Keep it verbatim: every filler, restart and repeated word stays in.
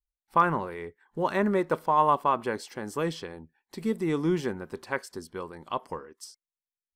Finally, we'll animate the falloff object's translation to give the illusion that the text is building upwards.